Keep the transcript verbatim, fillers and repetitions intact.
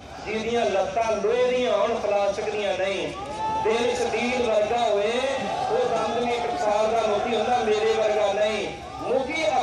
जिहदियां लत्तां लोहे दियां होण प्लास्टिक दियां नहीं, दिल स्टील वर्गा होए, वो दंद भी टकसाल दा मोती हुंदा, मेरे वर्गा नहीं। मुखी